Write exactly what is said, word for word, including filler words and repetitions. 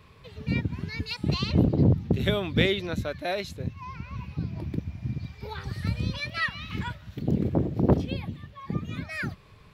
Na minha testa. Deu um beijo na sua testa?